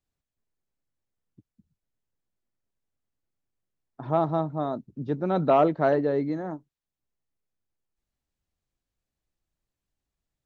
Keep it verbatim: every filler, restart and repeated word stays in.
हाँ हाँ हाँ, जितना दाल खाई जाएगी ना।